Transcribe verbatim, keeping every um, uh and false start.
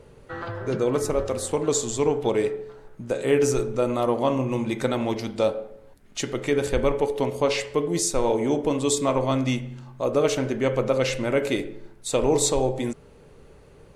د دولت سره تر څوارلس زرو پورې د ایډز د ناروغانو نوم لیکنه موجود ده چې پکې د خیبر پښتونخوا شپږ سوه او یو پنځوس ناروغان دي او دغه شانتي بیا په دغه شمیره کې څلور سوه